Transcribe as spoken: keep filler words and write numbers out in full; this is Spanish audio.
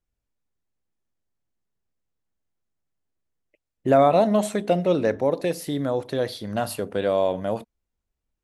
La verdad no soy tanto el deporte, sí me gusta ir al gimnasio, pero me gusta